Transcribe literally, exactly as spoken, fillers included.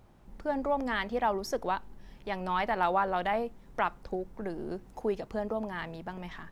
เพื่อนร่วมงานที่เรารู้สึกว่าอย่างน้อยแต่ละวันเราได้ปรับทุกข์หรือคุยกับเพื่อนร่วมงานมีบ้างไหมคะ